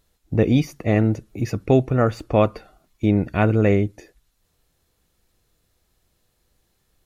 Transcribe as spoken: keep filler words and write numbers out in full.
The East End is a popular spot in Adelaide.